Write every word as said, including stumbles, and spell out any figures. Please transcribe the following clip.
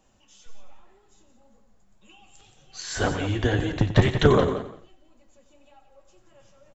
самый ядовитый тритон